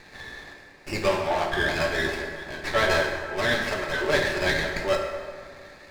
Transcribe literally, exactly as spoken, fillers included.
T-Bone Walker and others and try to learn some of their licks so that I can flip